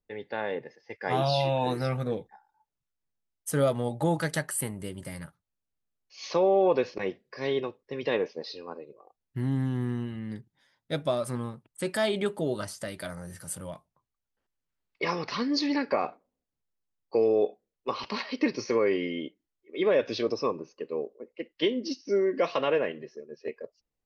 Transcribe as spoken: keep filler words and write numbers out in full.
てみたいです。世界一ああ、周すなるほど。るみたいな。それはもう豪華客船でみたいな。そうですね。一回乗ってみたいですね、死ぬまでには。うーん。やっぱその、世界旅行がしたいからなんですか、それは。いや、もう単純になんか、こう、まあ、働いてるとすごい、今やってる仕事そうなんですけど、け現実が離れないんですよね、生活。